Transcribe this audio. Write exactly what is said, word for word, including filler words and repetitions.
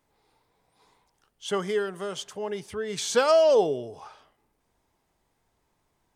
So here in verse twenty-three, so